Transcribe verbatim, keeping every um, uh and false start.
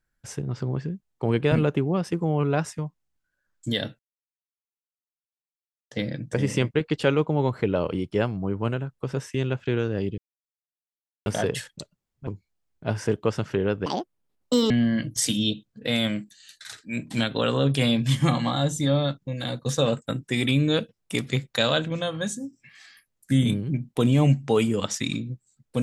Sí, no sé cómo dice. Como que quedan Mm, latiguadas así como lacio. ya, te, Casi te siempre hay que echarlo como congelado y quedan muy buenas las cosas así en la freidora de aire. No sé, cacho. hacer cosas en freidora de aire. Mm, sí, em, m- me acuerdo que mi mamá hacía una cosa bastante gringa que pescaba algunas veces y Mm. ponía un pollo así.